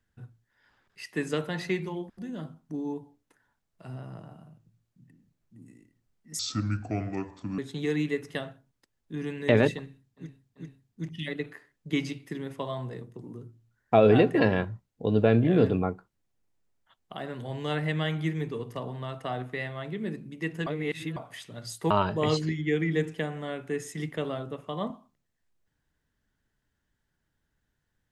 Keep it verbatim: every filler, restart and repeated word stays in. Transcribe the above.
İşte zaten şey de oldu ya bu aa, Semiconductor. için yarı iletken ürünler Evet. için üç aylık geciktirme falan da yapıldı. Ha, öyle mi? Erteleme. Onu ben Evet. bilmiyordum bak. Aynen onlar hemen girmedi o ta onlar tarifeye hemen girmedi. Bir de tabii bir şey yapmışlar. Stok Ha, bazı işte yarı iletkenlerde, silikalarda falan